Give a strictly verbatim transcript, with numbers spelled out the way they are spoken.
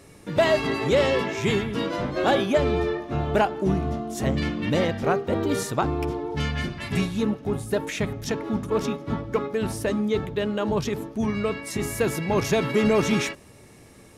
Bet Ježi a jen praujce mé pratety svak. Výjimku ze všech předků tvoří, utopil se někde na moři, v půlnoci se z moře vynoříš.